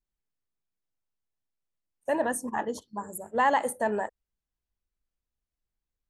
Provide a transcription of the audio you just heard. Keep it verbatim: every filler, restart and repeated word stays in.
استنى بس معلش لحظة، لا لا استنى.